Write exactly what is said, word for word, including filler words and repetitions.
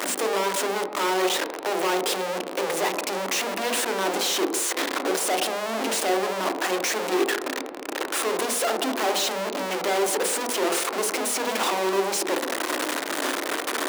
the larvae are avoiding exacting tribute from other ships, or secondly, if they would not pay tribute. For this occupation in the days of Frithjof was considered wholly respected.